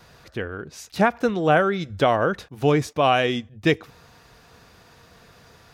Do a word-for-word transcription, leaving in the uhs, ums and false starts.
Captain Larry Dart, voiced by Dick